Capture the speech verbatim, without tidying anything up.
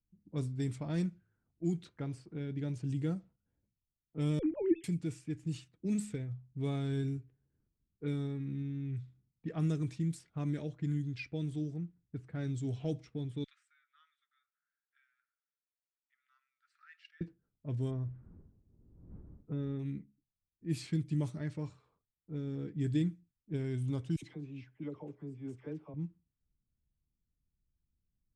also den Verein und ganz, äh, die ganze Liga. Äh, ich finde das jetzt nicht unfair, weil ähm, die anderen Teams haben ja auch genügend Sponsoren. Jetzt keinen so Hauptsponsor, dass der Name sogar im Namen des Vereins steht. Aber ähm, ich finde, die machen einfach äh, ihr Ding. Äh, natürlich können sich die Spieler kaufen, wenn sie das Geld haben.